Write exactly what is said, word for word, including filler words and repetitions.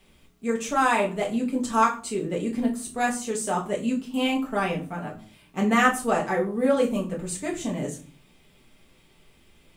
your tribe that you can talk to, that you can express yourself, that you can cry in front of. And that's what I really think the prescription is.